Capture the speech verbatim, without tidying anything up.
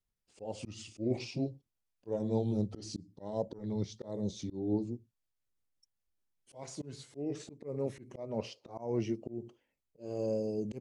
faço esforço para não me antecipar, para não estar ansioso. Faço um esforço para não ficar nostálgico. É,